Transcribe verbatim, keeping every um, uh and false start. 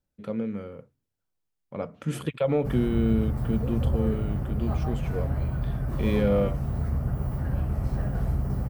quand même euh, voilà, plus fréquemment que, que d'autres que d'autres choses, tu vois. Et, euh,